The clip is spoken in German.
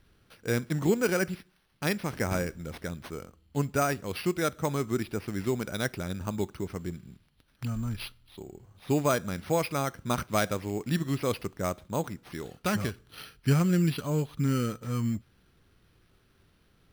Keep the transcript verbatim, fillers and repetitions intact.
Ähm, im Grunde relativ einfach gehalten, das Ganze. Und da ich aus Stuttgart komme, würde ich das sowieso mit einer kleinen Hamburg-Tour verbinden. Ja, nice. So, soweit mein Vorschlag. Macht weiter so. Liebe Grüße aus Stuttgart, Maurizio. Danke. Ja. Wir haben nämlich auch eine ähm,